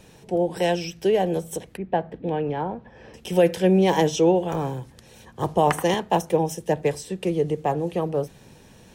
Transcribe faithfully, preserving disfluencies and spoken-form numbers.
pour rajouter à notre circuit patrimonial qui va être remis à jour en, en passant parce qu'on s'est aperçu qu'il y a des panneaux qui ont besoin